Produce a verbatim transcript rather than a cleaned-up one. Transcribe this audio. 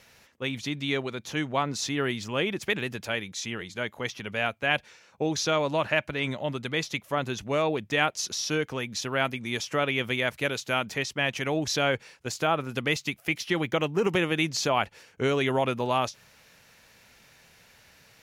leaves India with a two one series lead. It's been an entertaining series, no question about that. Also, a lot happening on the domestic front as well, with doubts circling surrounding the Australia v Afghanistan test match and also the start of the domestic fixture. We got a little bit of an insight earlier on in the last